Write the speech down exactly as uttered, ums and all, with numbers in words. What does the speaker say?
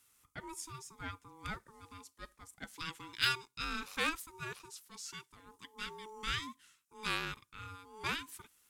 En met zoals dan altijd, welkom bij deze podcastaflevering. En uh, ga vandaag eens verzetten, want ik neem je mee naar uh, mijn